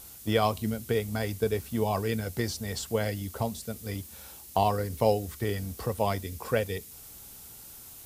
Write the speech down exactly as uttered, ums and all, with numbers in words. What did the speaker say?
the argument being made that if you are in a business where you constantly are involved in providing credit